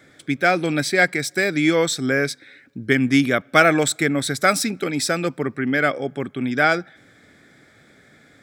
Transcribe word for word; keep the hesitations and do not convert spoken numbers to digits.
hospital, donde sea que esté, Dios les bendiga. Para los que nos están sintonizando por primera oportunidad,